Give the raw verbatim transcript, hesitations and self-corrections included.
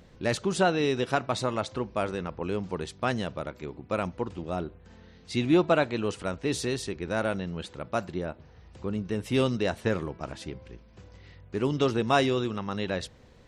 La excusa de dejar pasar las tropas de Napoleón por España para que ocuparan Portugal sirvió para que los franceses se quedaran en nuestra patria con intención de hacerlo para siempre. Pero un dos de mayo, de una manera